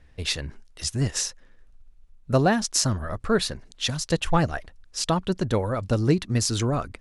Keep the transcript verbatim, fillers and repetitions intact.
is this. The last summer a person, just at twilight, stopped at the door of the late Missus Rugg